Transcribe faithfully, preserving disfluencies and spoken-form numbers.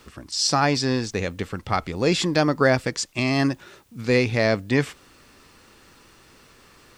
different sizes, they have different population demographics, and they have different